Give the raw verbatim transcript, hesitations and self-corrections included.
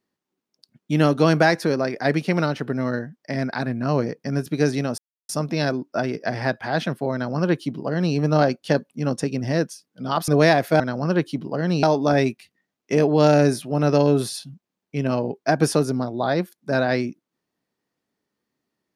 you know, going back to it, like I became an entrepreneur and I didn't know it. And it's because, you know, something I, I I had passion for and I wanted to keep learning, even though I kept, you know, taking hits and ops the way I felt. And I wanted to keep learning. I felt like it was one of those, you know, episodes in my life that I